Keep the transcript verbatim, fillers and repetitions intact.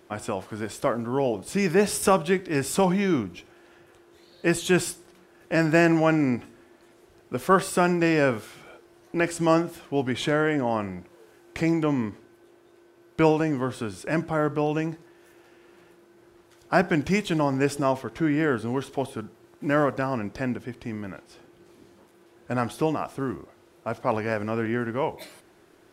myself because it's starting to roll. See, this subject is so huge. It's just, and then when the first Sunday of next month, we'll be sharing on kingdom building versus empire building. I've been teaching on this now for two years, and we're supposed to narrow it down in ten to fifteen minutes. And I'm still not through. I've probably got another year to go.